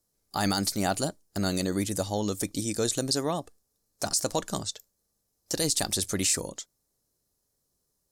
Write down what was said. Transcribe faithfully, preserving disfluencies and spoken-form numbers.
I'm Anthony Adler, and I'm going to read you the whole of Victor Hugo's Les Miserables. That's the podcast. Today's chapter is pretty short.